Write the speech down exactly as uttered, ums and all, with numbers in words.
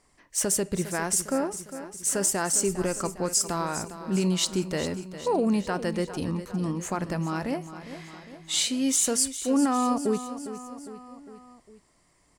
Să se privească, să se asigure că pot sta liniștite o unitate de timp, nu foarte mare, și să spună, uite,